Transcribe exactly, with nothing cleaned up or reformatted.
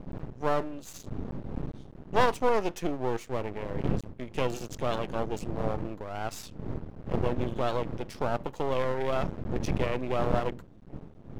runs... Well, it's one of the two worst running areas, because it's got, like, all this long grass. And then you've got, like, the tropical area, which, again, you got a lot of